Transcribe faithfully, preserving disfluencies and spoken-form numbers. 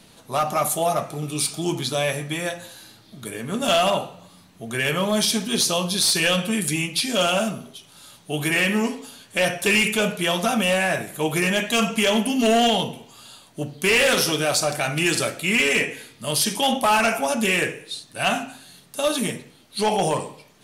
lá para fora, para um dos clubes da R B. O Grêmio não. O Grêmio é uma instituição de cento e vinte anos. O Grêmio é tricampeão da América. O Grêmio é campeão do mundo. O peso dessa camisa aqui não se compara com a deles, né? Então é o seguinte, jogo horroroso.